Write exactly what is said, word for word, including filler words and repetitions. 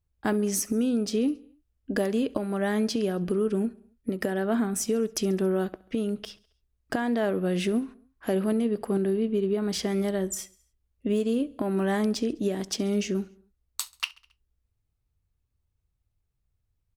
Amaizi mingi gari omu rangi ya bururu nigaraba ahansi y'orutindo rwa pinki kandi aha rubaju hariho n'ebikondo bibiri by'amashanyarazi biri omu rangi ya kyenju.